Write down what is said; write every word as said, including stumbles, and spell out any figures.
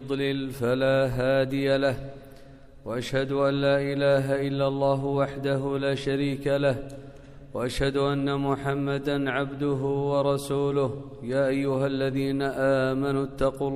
يضلل فلا هادي له، وأشهد أن لا إله إلا الله وحده لا شريك له، وأشهد أن محمدًا عبده ورسوله. يا أيها الذين آمنوا اتقوا